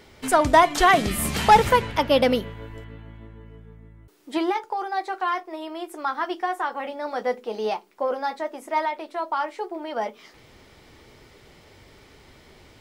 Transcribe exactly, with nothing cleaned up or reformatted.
चौदा चाळीस perfect academy. जिल्ह्यात कोरोनाच्या काळात नेहमीच महाविकास आघाडीने मदत केली आहे। कोरोनाच्या तिसऱ्या लाटेच्या पार्श्वभूमीवर